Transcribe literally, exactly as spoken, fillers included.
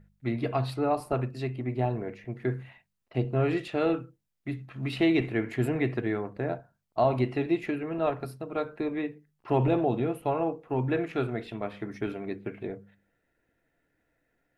Bilgi açlığı asla bitecek gibi gelmiyor. Çünkü teknoloji çağı bir, bir şey getiriyor, bir çözüm getiriyor ortaya. Ama getirdiği çözümün arkasında bıraktığı bir problem oluyor. Sonra o problemi çözmek için başka bir çözüm getiriliyor.